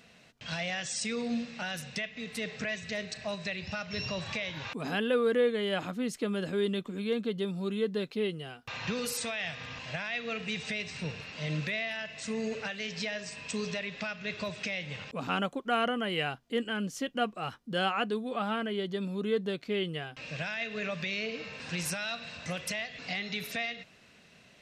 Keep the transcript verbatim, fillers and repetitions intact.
I assume as Deputy President of the Republic of Kenya. waxaan la wareegayaa xafiiska madaxweyne ku-xigeenka Jamhuuriyadda Kenya. Do swear that I will be faithful and bear true allegiance to the Republic of Kenya. waxaan ku dhaaranayaa in aan si dhab ah daacad ugu ahaanayo Jamhuuriyadda Kenya. That I will obey, preserve, protect and defend